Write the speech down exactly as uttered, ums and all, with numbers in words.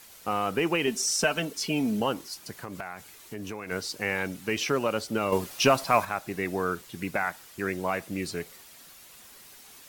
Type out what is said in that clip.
Uh, they waited seventeen months to come back and join us, and they sure let us know just how happy they were to be back hearing live music.